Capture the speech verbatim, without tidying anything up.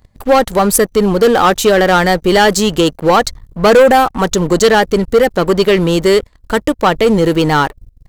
கெய்க்வாட் வம்சத்தின் முதல் ஆட்சியாளரான பிலாஜி கெய்க்வாட், பரோடா மற்றும் குஜராத்தின் பிற பகுதிகள் மீது கட்டுப்பாட்டை நிறுவினார்.